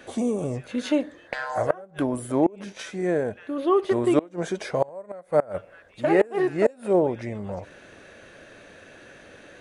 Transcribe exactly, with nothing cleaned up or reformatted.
کی؟ چی چی؟ اولا دو زوج چیه؟ دو زوج دو زوج میشه چهار نفر. یه یه زوجیم ما.